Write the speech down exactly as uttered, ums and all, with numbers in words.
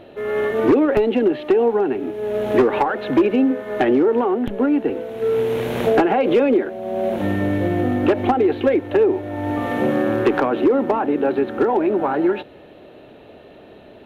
Your engine is still running, your heart's beating, and your lungs breathing. And hey, Junior, get plenty of sleep, too, because your body does its growing while you're